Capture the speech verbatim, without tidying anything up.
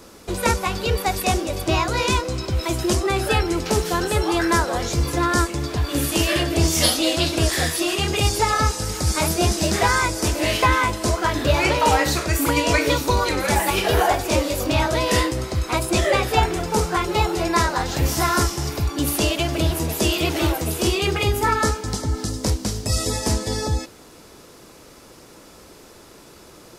Таким совсем не смелым, а снег на землю пухом медленно ложится. И серебрится, серебрится, серебрится, а снег летает, снег летает пухом белым. Мы любуемся таким совсем не смелым, а снег на землю пухом медленно ложится. И серебрится, серебрится, серебрится.